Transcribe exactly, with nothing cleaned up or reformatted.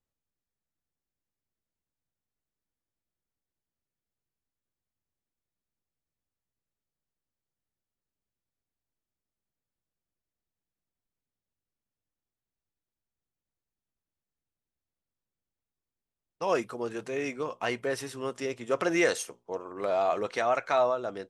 No, y como yo te digo, hay veces uno tiene que, yo aprendí eso por la- lo que abarcaba la, men-